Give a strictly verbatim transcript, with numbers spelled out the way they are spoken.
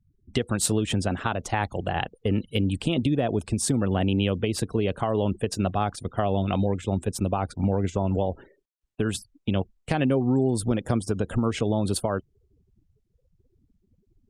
different solutions on how to tackle that. And and you can't do that with consumer lending. You know, basically a car loan fits in the box of a car loan, a mortgage loan fits in the box of a mortgage loan. Well, there's, you know, kind of no rules when it comes to the commercial loans as far as